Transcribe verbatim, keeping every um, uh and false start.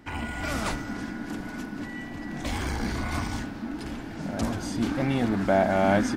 I don't see any in the back. Uh, I see